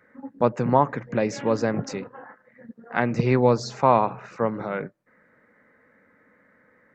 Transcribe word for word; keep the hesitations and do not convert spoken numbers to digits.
but the marketplace was empty, and he was far from home.